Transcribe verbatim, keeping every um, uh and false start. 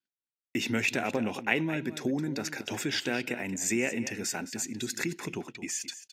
Ich möchte aber noch einmal betonen, dass Kartoffelstärke ein sehr interessantes Industrieprodukt ist.